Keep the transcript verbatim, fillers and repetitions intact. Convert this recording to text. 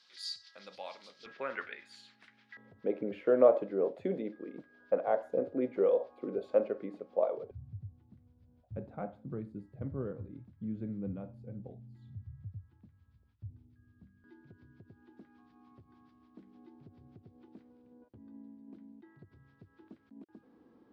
and the bottom of the blender base. Making sure not to drill too deeply and accidentally drill through the center piece of plywood. Attach the braces temporarily using the nuts and bolts.